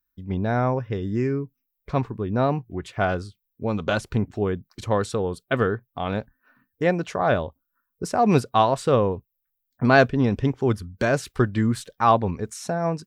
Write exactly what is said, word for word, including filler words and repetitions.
Feed Me Now, Hey You, Comfortably Numb, which has one of the best Pink Floyd guitar solos ever on it, and The Trial. This album is also, in my opinion, Pink Floyd's best produced album. It sounds